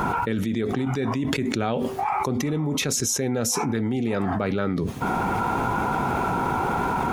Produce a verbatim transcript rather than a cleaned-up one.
El videoclip de Deep Hit Lao contiene muchas escenas de Milian bailando.